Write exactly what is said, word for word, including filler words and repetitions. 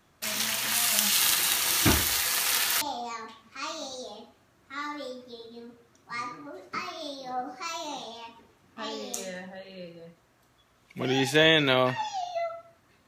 What are you saying though?